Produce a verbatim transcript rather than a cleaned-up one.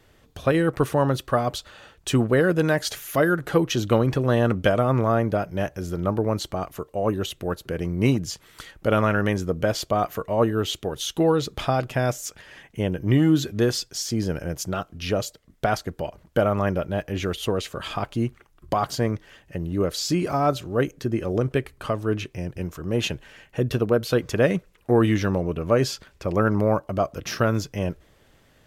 player performance props to where the next fired coach is going to land, bet online dot net is the number one spot for all your sports betting needs. BetOnline remains the best spot for all your sports scores, podcasts, and news this season, and it's not just basketball. bet online dot net is your source for hockey, boxing, and U F C odds, right to the Olympic coverage and information. Head to the website today or use your mobile device to learn more about the trends and